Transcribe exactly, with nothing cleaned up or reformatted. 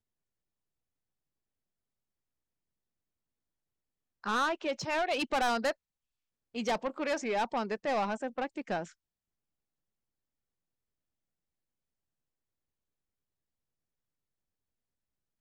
Ay, qué chévere. ¿Y para dónde? Y ya por curiosidad, ¿para dónde te vas a hacer prácticas?